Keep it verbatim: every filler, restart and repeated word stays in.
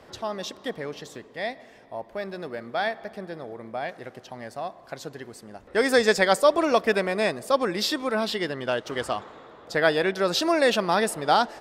처음에 쉽게 배우실 수 있게 어, 포핸드는 왼발, 백핸드는 오른발 이렇게 정해서 가르쳐드리고 있습니다. 여기서 이제 제가 서브를 넣게 되면은 서브 리시브를 하시게 됩니다. 이쪽에서 제가 예를 들어서 시뮬레이션만 하겠습니다.